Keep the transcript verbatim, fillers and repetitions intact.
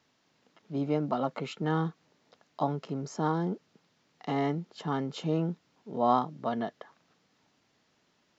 Vivian Balakrishnan Ong Kim Seng and Chan Cheng Wah Bernard